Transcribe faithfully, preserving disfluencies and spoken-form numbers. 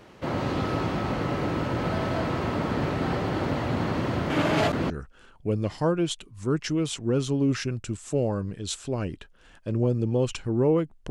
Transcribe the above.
When the hardest virtuous resolution to form is flight, and when the most heroic